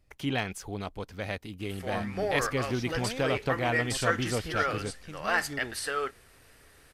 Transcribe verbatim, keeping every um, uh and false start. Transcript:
kilenc hónapot vehet igénybe. Ez kezdődik most el a tagállam és a bizottság között.